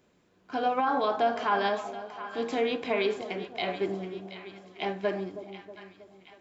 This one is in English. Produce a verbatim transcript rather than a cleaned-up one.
Colora Water Colours Furtere Paris and Avene Avene